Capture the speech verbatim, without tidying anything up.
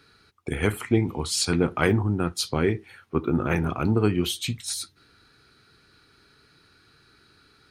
Der Häftling aus Zelle einhundertzwei wird in eine andere Justiz